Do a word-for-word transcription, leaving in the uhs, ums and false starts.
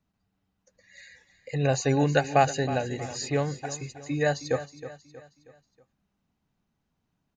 En la segunda fase la dirección asistida se ofrece.